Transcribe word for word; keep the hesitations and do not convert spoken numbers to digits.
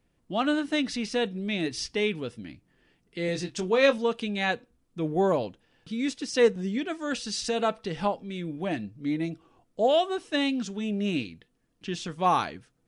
One of the things he said to me that stayed with me is it's a way of looking at the world. He used to say that the universe is set up to help me win, meaning all the things we need to survive